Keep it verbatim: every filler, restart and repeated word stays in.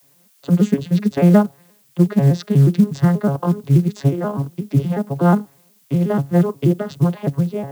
som du synes, vi skal tale om. Du kan skrive dine tanker om det, vi taler om i det her program, eller hvad du ellers måtte have på hjertet.